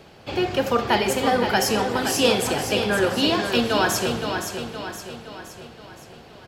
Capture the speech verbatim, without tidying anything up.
Que fortalece la educación con ciencia, tecnología e innovación.